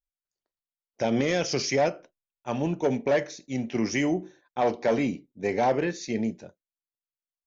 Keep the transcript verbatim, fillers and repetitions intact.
També associat amb un complex intrusiu alcalí de gabre-sienita.